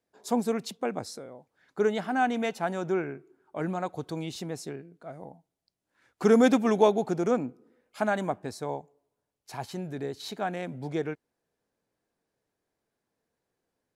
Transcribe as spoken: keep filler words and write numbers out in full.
성소를 짓밟았어요. 그러니 하나님의 자녀들 얼마나 고통이 심했을까요? 그럼에도 불구하고 그들은 하나님 앞에서 자신들의 시간의 무게를